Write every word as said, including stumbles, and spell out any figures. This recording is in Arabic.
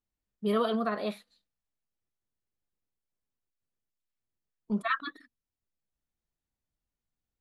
بيروق المود على الاخر. انت عارفه.